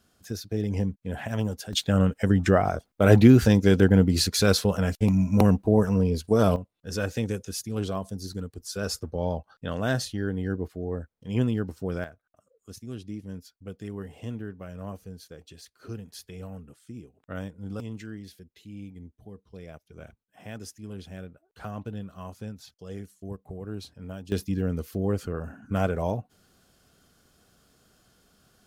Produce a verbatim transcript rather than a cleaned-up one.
anticipating him, you know, having a touchdown on every drive. But I do think that they're going to be successful. And I think more importantly as well, is I think that the Steelers offense is going to possess the ball. You know, last year and the year before, and even the year before that, the Steelers defense, but they were hindered by an offense that just couldn't stay on the field, right? And injuries, fatigue, and poor play after that. Had the Steelers had a competent offense, play four quarters, and not just either in the fourth or not at all,